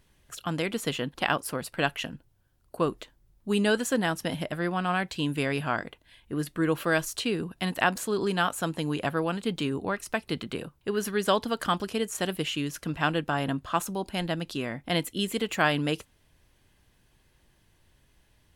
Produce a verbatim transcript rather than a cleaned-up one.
on their decision to outsource production. Quote, "We know this announcement hit everyone on our team very hard. It was brutal for us too, and it's absolutely not something we ever wanted to do or expected to do. It was a result of a complicated set of issues compounded by an impossible pandemic year, and it's easy to try and make